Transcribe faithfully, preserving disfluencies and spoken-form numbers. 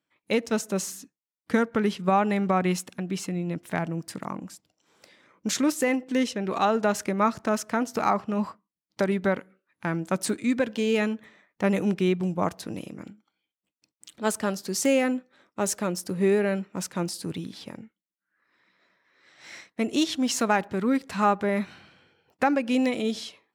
etwas, das körperlich wahrnehmbar ist, ein bisschen in Entfernung zur Angst. Und schlussendlich, wenn du all das gemacht hast, kannst du auch noch darüber, ähm, dazu übergehen, deine Umgebung wahrzunehmen. Was kannst du sehen? Was kannst du hören? Was kannst du riechen? Wenn ich mich soweit beruhigt habe, dann beginne ich,